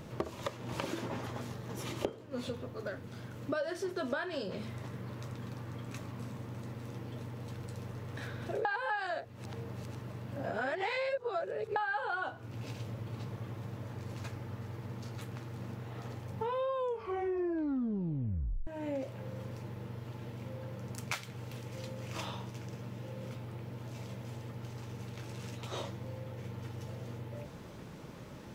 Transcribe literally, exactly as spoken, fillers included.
Let's just put it there. But this is the bunny. Ah, unable to go. Oh. Right.